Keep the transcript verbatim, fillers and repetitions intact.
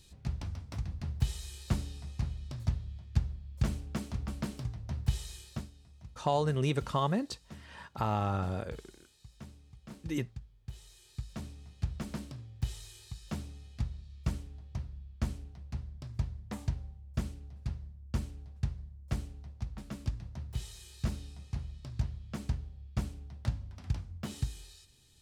Call and leave a comment. Uh, it,